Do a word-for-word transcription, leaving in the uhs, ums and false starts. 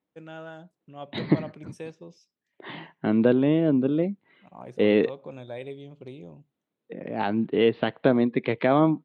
de nada, no apto para princesos. Ándale, ándale. Ay, sobre Eh, todo con el aire bien frío. eh, and- exactamente, que acaban